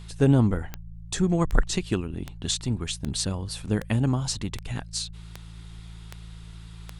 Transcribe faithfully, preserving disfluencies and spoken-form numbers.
The number. Two more particularly distinguished themselves for their animosity to cats.